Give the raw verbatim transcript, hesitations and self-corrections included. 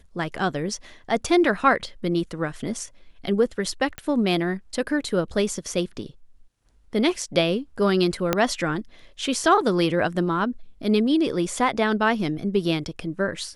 like others, a tender heart beneath the roughness, and with respectful manner took her to a place of safety. The next day, going into a restaurant, she saw the leader of the mob and immediately sat down by him and began to converse.